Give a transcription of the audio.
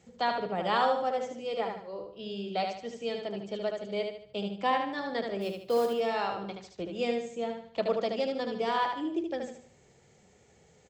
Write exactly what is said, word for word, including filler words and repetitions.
está preparado para ese liderazgo y la expresidenta Michelle Bachelet encarna una trayectoria, una experiencia que aportarían una mirada indispensable